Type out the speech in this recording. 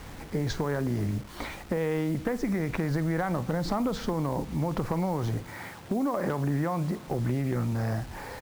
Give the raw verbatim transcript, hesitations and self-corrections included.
e i suoi allievi. E i pezzi che, che eseguiranno per Ensemble sono molto famosi. Uno è Oblivion, Oblivion eh,